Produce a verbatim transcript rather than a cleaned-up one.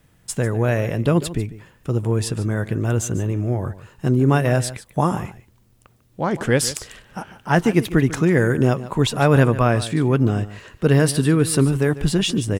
their way and don't speak for the voice of American medicine anymore. And you might ask, why? Why, Chris? I think it's pretty clear. Now, of course, I would have a biased view, wouldn't I? But it has to do with some of their positions they